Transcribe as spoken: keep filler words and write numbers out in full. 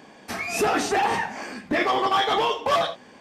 そしてデモンの前がボンボン